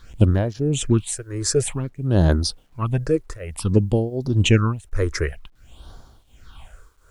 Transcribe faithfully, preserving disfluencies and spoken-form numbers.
The measures which Synesius recommends are the dictates of a bold and generous patriot.